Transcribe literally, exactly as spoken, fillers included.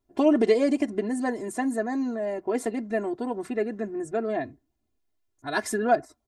الطرق البدائيه دي كانت بالنسبه للانسان زمان آه، كويسه جدا وطرق مفيده جدا بالنسبه له يعني، على عكس دلوقتي.